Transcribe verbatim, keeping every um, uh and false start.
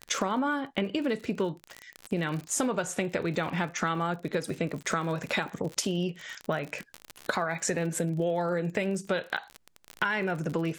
trauma. And even if people, you know, some of us think that we don't have trauma because we think of trauma with a capital T, like car accidents and war and things. But I'm of the belief